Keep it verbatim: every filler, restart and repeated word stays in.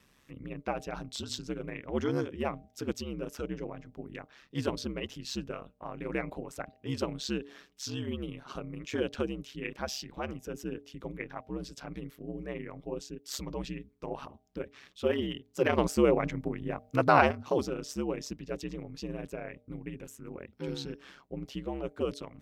里面大家很支持这个内容，我觉得那个一样，这个经营的策略就完全不一样。一种是媒体式的啊流量扩散，一种是基于你很明确的特定 T A， 他喜欢你这次提供给他，不论是产品、服务、内容或者是什么东西都好。对，所以这两种思维完全不一样。那当然，后者的思维是比较接近我们现在在努力的思维，就是我们提供了各种